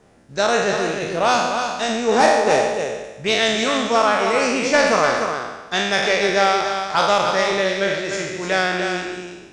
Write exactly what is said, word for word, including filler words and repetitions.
درجة الإكراه أن يهدد بأن ينظر إليه شذرا، أنك إذا حضرت إلى المجلس الفلاني